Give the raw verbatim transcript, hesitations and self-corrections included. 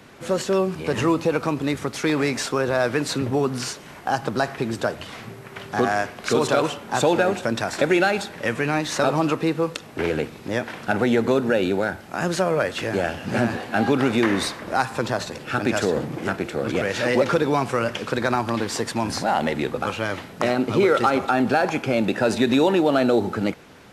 Festival, yeah. The Drew Theatre Company for three weeks with uh, Vincent Woods at the Black Pig's Dyke. Good, uh, good sold stuff. out. Sold out? Fantastic. Every night? Every night, seven hundred oh. people. Really? Yeah. And were you good, Ray? You were? I was all right, yeah. Yeah. yeah. And good reviews? Ah, fantastic. Happy fantastic. tour. Happy tour, yeah. Great. Well, it could have gone for it could have gone on for another six months. Well, maybe you'll go back. But, uh, um, here, I, I'm glad you came because you're the only one I know who can